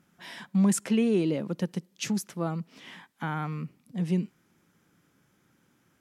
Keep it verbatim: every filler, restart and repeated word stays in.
Мы склеили вот это чувство э, вин...